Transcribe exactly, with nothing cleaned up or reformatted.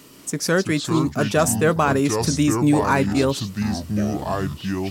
Exert to adjust their bodies to these new ideals.